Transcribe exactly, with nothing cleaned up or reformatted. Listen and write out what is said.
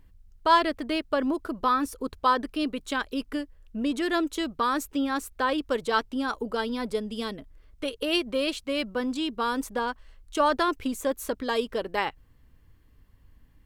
भारत दे प्रमुख बांस उत्पादकें बिच्चा इक, मिजोरम च बांस दियां सताई प्रजातियां उगाइयां जंदियां न ते एह् देश दे बनजी बांस दा चौदां फीसद सप्लाई करदा ऐ।